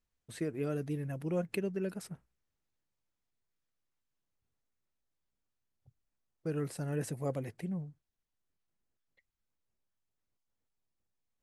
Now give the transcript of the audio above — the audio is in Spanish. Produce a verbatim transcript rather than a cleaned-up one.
¿cierto? Y ahora tienen a puros arqueros de la casa. Pero el Sanabria se fue a Palestino.